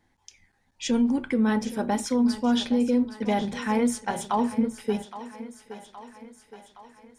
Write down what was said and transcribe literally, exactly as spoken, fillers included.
Schon gut gemeinte Verbesserungsvorschläge werden teils als aufmüpfig